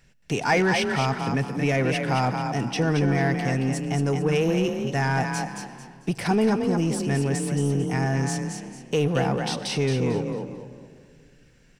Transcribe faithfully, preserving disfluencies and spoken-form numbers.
the Irish cop, the myth of the Irish cop, and German Americans, and the way that becoming a policeman was seen as a route to